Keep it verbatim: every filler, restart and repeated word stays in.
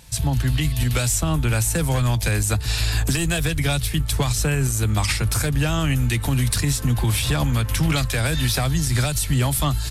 public du bassin de la Sèvre nantaise. Les navettes gratuites Thouars seize marchent très bien. Une des conductrices nous confirme tout l'intérêt du service gratuit. Enfin,